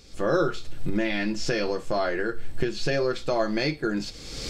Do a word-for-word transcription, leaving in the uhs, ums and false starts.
first manned sailor fighter, because Sailor Star Maker and